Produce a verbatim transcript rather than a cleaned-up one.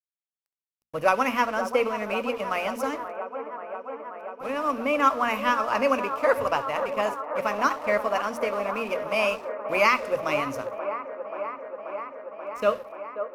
Well, do I want to have an unstable intermediate in my enzyme? Well, I may not want to have, I may want to be careful about that, because if I'm not careful, that unstable intermediate may react with my enzyme. So